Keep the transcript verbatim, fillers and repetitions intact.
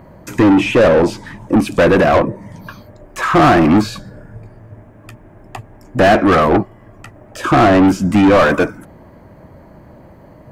thin shells and spread it out, times that row times dr, the